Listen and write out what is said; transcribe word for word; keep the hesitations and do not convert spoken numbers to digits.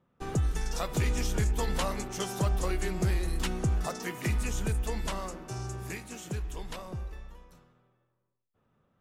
А видишь ли туман чувства той вины? А ты видишь ли туман, видишь ли туман?